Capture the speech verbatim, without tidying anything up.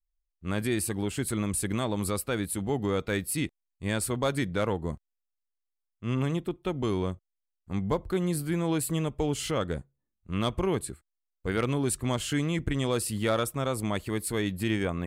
надеясь оглушительным сигналом заставить убогую отойти и освободить дорогу. Но не тут-то было. Бабка не сдвинулась ни на полшага. Напротив, повернулась к машине и принялась яростно размахивать своей деревянной